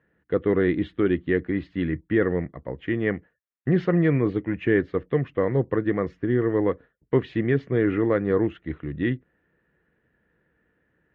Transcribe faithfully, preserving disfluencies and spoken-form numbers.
которое историки окрестили первым ополчением, несомненно заключается в том, что оно продемонстрировало повсеместное желание русских людей